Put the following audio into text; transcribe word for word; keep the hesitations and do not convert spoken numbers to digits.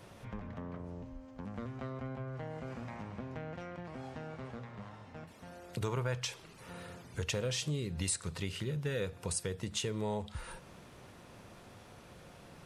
Dobro večer. Večerašnji Disko tri hiljade posvetit ćemo